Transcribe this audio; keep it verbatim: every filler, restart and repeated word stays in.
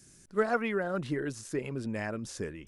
The gravity around here is the same as in Atom City.